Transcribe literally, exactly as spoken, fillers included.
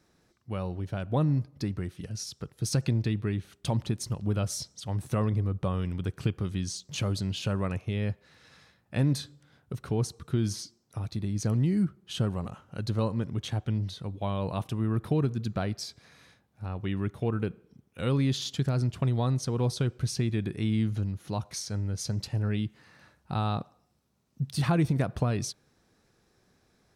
Well, we've had one debrief, yes, but for second debrief, Tom Titt's not with us, so I'm throwing him a bone with a clip of his chosen showrunner here. And, of course, because R T D is our new showrunner, a development which happened a while after we recorded the debate. Uh, we recorded it early-ish two thousand twenty-one, so it also preceded EVE and Flux and the Centenary. Uh, how do you think that plays?